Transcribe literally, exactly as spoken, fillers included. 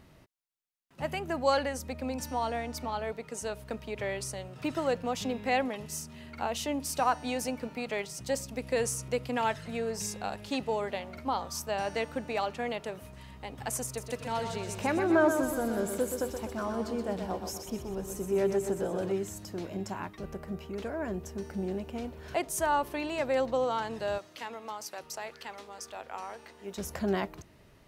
I think the world is becoming smaller and smaller because of computers, and people with motion impairments uh, shouldn't stop using computers just because they cannot use a keyboard and mouse. The, there could be alternative and assistive technologies. Camera Mouse is an assistive technology that helps people with severe disabilities to interact with the computer and to communicate. It's uh, freely available on the Camera Mouse website, camera mouse dot org. You just connect